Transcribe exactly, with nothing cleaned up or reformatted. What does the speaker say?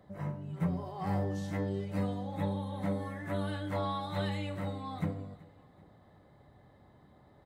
要是有人来问